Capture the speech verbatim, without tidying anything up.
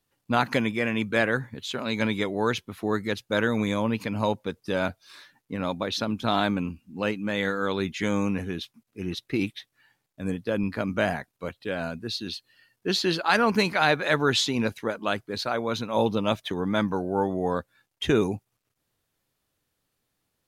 not going to get any better. It's certainly going to get worse before it gets better, and we only can hope that, uh, you know, by sometime in late May or early June, it is it is peaked, and that it doesn't come back. But uh, this is this is I don't think I've ever seen a threat like this. I wasn't old enough to remember World War Two.